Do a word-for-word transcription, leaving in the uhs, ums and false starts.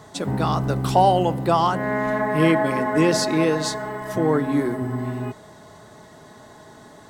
of God, the call of God, amen, this is for you.